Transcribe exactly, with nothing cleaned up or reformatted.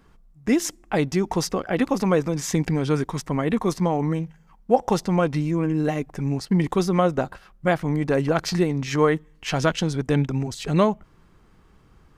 this ideal customer, ideal customer is not the same thing as just a customer. Ideal customer will mean, what customer do you like the most? Maybe the customers that buy from you that you actually enjoy transactions with them the most. You're not